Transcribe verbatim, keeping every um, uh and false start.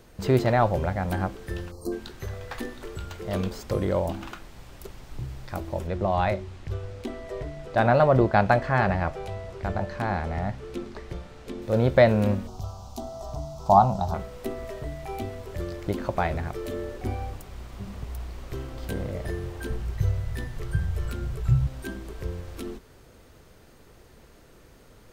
ชื่อ channel ผมแล้วกันนะครับ M Studio ครับผมเรียบร้อยจากนั้นเรามาดูการตั้งค่านะครับการตั้งค่านะตัวนี้เป็นฟอนต์นะครับคลิกเข้าไปนะครับโอเค